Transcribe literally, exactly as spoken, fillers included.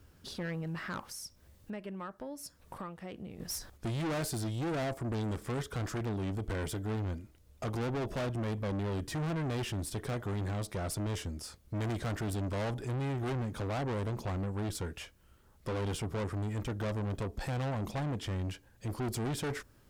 hearing in the House. Megan Marples, Cronkite News. The U S is a year out from being the first country to leave the Paris Agreement, a global pledge made by nearly two hundred nations to cut greenhouse gas emissions. Many countries involved in the agreement collaborate on climate research. The latest report from the Intergovernmental Panel on Climate Change includes research